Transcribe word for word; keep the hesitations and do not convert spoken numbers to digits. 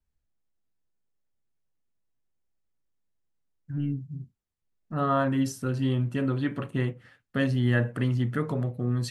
Mm. Ah, listo, sí, entiendo, sí, porque pues sí, al principio como, como